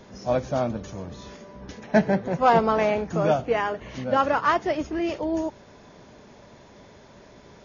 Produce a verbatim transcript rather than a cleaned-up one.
Aleksandar Čorić. Tvoja malenkost, jel? Dobro, Aco, jesi li u